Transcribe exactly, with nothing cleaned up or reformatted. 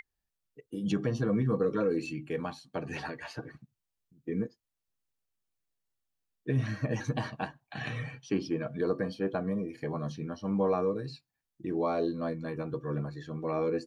Y yo pensé lo mismo, pero claro, ¿y si quemas parte de la casa? ¿Entiendes? Sí, sí, no, yo lo pensé también y dije, bueno, si no son voladores, igual no hay, no hay tanto problema. Si son voladores,